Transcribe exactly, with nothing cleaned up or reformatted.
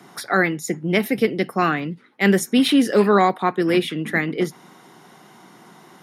are in significant decline, and the species' overall population trend is